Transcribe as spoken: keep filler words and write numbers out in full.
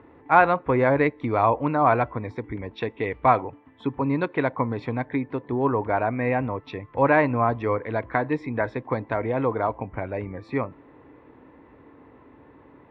Adam podía haber esquivado una bala con este primer cheque de pago. Suponiendo que la conversión a cripto tuvo lugar a medianoche, hora de Nueva York, el alcalde sin darse cuenta habría logrado comprar la inversión.